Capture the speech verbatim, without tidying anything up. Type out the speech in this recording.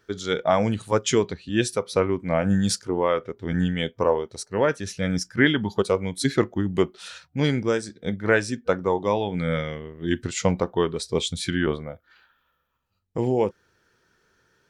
А у них в отчетах есть абсолютно, они не скрывают этого, не имеют права это скрывать. Если они скрыли бы хоть одну циферку, их бы, ну, им грозит тогда уголовное, и причем такое достаточно серьезное. Вот.